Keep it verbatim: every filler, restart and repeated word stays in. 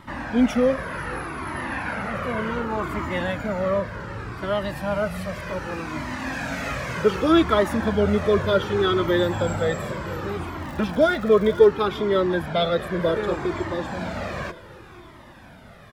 Ինչու՞։ Այստեղ ունի որդիկ երեքը, որով դրանից առաջ շաշտապորում են։ Դժգոհ եք այսինքն, որ Նիկոլ Փաշինյանը վերընտրվեց։ Դժգոհ եք, որ Նիկոլ Փաշինյանն է զբաղեցնում վարչապետի պաշտոնը։